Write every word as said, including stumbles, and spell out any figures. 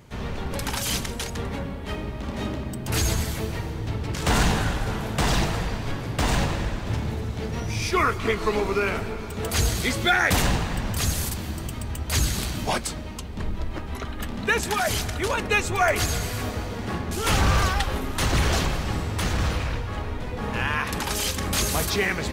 Sure it came from over there. He's back! What? This way! He went this way! Ah! My jam is